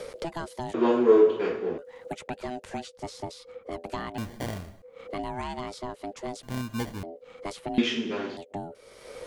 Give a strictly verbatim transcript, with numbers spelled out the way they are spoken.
took off the long road to which became priestesses and began and arrayed ourselves in transparent as Phoenician guys do.